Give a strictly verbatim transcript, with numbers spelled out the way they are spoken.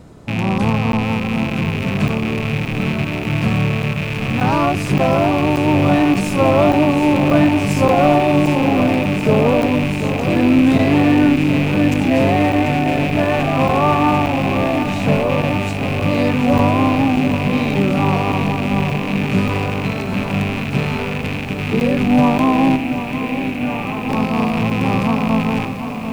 Now slow and slow and slow it goes, and then forget that always shows it won't be long. It won't.